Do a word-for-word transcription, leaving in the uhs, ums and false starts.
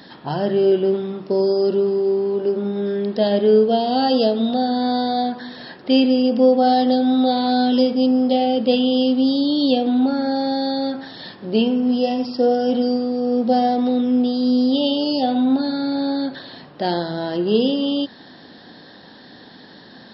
அருளும் பொருளும் தருவாயம்மா, திரிபுவனம் ஆளுகின்ற தெய்வீயம்மா, திவ்ய சொரூபமும் நீயே அம்மா தாயே.